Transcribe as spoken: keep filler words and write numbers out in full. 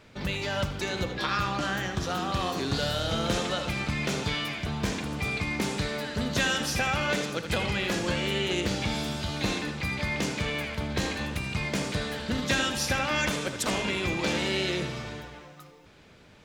Me up to the power lines of your love. Jump start, but don't me away. Jump start, but don't me away.